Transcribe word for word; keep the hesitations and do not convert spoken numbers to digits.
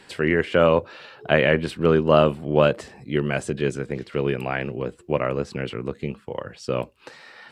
for your show. I, I just really love what your message is. I think it's really in line with what our listeners are looking for. So